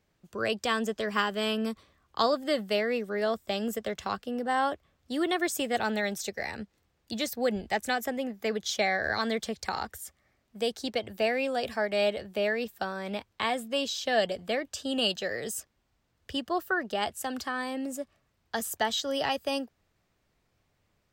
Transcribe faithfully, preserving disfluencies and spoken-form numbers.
breakdowns that they're having, all of the very real things that they're talking about, you would never see that on their Instagram. You just wouldn't. That's not something that they would share on their TikToks. They keep it very lighthearted, very fun, as they should. They're teenagers. People forget sometimes, especially I think